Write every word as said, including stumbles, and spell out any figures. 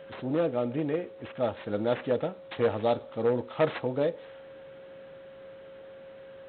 सोनिया गांधी ने इसका शिलान्यास किया था। छह हजार करोड़ खर्च हो गए।